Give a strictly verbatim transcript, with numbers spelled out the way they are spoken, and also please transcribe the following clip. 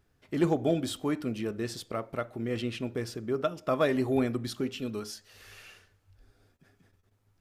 Ele roubou um biscoito um dia desses pra, pra comer, a gente não percebeu, tava ele roendo o biscoitinho doce.